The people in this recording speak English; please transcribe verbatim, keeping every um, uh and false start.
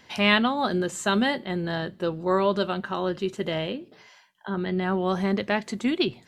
panel and the summit and the, the world of oncology today. Um, and now we'll hand it back to Judy.